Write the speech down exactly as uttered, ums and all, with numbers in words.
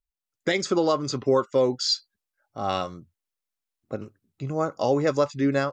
thanks for the love and support, folks. Um, but you know what? All we have left to do now